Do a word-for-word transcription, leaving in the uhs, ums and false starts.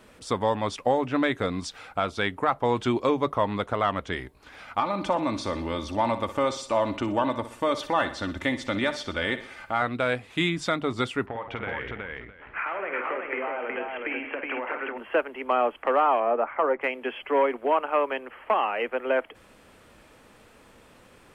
of almost all Jamaicans as they grapple to overcome the calamity. Alan Tomlinson was one of the first on to one of the first flights into Kingston yesterday, and uh, he sent us this report today. today. Howling across the island at speeds up to one hundred seventy miles per hour, the hurricane destroyed one home in five and left